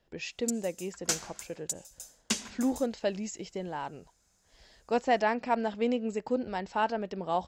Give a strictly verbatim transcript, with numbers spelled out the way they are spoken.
bestimmender Geste den Kopf schüttelte. Fluchend verließ ich den Laden. Gott sei Dank kam nach wenigen Sekunden mein Vater mit dem Rauch